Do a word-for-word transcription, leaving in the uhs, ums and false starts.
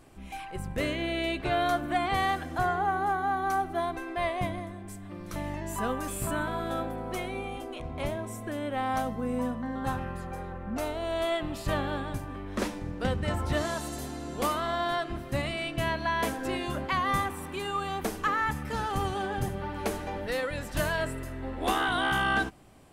It's bigger than other man's, so it's something else that I will not mention. But there's just one thing I'd like to ask you if I could. There is just one